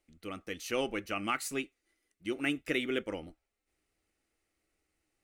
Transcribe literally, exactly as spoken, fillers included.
Durante el show, pues Jon Moxley dio una increíble promo.